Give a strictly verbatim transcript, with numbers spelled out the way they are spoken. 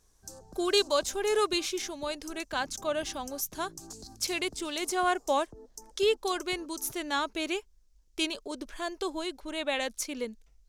কুড়ি বছরেরও বেশি সময় ধরে কাজ করা সংস্থা ছেড়ে চলে যাওয়ার পর কী করবেন বুঝতে না পেরে তিনি উদ্ভ্রান্ত হয়ে ঘুরে বেড়াচ্ছিলেন।